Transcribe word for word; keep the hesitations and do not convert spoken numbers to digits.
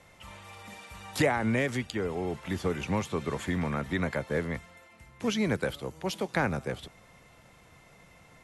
και ανέβηκε ο πληθωρισμός των τροφίμων αντί να κατέβει. Πώς γίνεται αυτό, πώς το κάνατε αυτό?